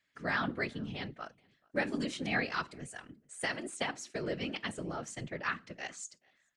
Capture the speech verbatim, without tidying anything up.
Groundbreaking handbook. Revolutionary optimism. Seven steps for living as a love-centered activist.